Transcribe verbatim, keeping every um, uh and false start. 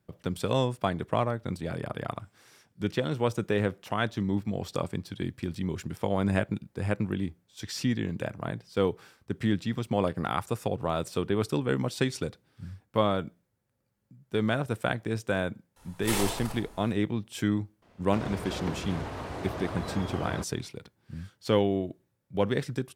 themselves, buying the product, and yada, yada, yada. The challenge was that they have tried to move more stuff into the P L G motion before, and hadn't, they hadn't really succeeded in that, right? So the P L G was more like an afterthought, right? So they were still very much sales-led. Mm. But the matter of the fact is that they were simply unable to run an efficient machine if they continue to rely on sales-led. Mm. So what we actually did